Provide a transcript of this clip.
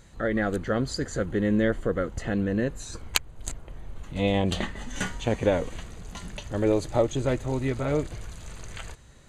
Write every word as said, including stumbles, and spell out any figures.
All right, now the drumsticks have been in there for about ten minutes, and check it out. Remember those pouches I told you about?